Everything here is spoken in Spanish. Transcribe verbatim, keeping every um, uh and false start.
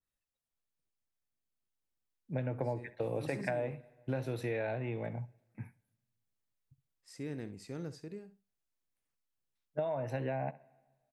Bueno, como que Sí, todo no se sé si cae, la sociedad y bueno. sigue en emisión la serie. No, esa ya.